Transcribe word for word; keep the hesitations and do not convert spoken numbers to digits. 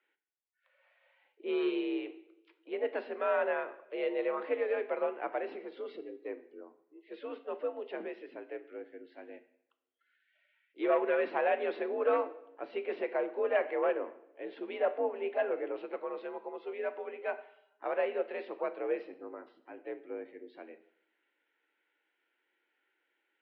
Y, y en esta semana, en el Evangelio de hoy, perdón, aparece Jesús en el templo. Jesús no fue muchas veces al templo de Jerusalén. Iba una vez al año seguro, así que se calcula que, bueno, en su vida pública, lo que nosotros conocemos como su vida pública, habrá ido tres o cuatro veces nomás al templo de Jerusalén.